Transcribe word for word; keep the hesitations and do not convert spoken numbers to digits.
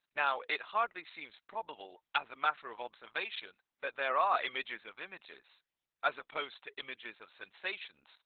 Now, it hardly seems probable, as a matter of observation, that there are images of images, as opposed to images of sensations,